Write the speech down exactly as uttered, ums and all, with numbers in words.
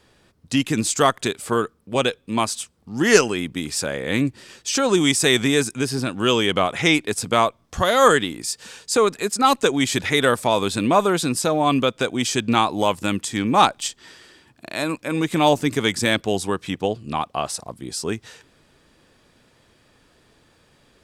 deconstruct it for what it must really be saying, surely we say this isn't really about hate, it's about priorities. So it's not that we should hate our fathers and mothers and so on, but that we should not love them too much. And, and we can all think of examples where people, not us obviously,